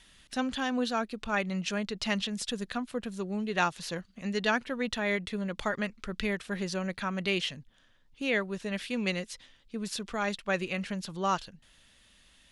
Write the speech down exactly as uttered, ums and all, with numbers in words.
Some time was occupied in joint attentions to the comfort of the wounded officer, and the doctor retired to an apartment prepared for his own accommodation. Here, within a few minutes, he was surprised by the entrance of Lawton.